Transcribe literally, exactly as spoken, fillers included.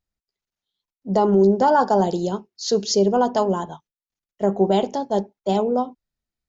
Damunt de la galeria s'observa la teulada, recoberta de teula